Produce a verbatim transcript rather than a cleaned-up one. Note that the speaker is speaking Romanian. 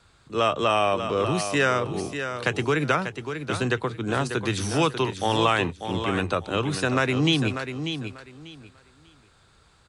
La, la, la Rusia, Rusia, categoric, da? Categoric, da? Eu sunt de acord cu dumneavoastră, deci votul online implementat în Rusia n-are nimic